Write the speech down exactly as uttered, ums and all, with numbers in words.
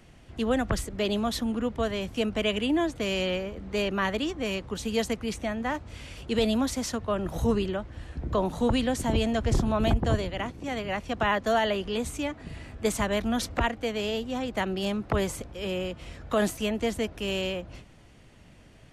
Y bueno, pues venimos un grupo de cien peregrinos de, de Madrid, de Cursillos de Cristiandad, y venimos eso con júbilo, con júbilo sabiendo que es un momento de gracia, de gracia para toda la Iglesia, de sabernos parte de ella y también pues eh, conscientes de que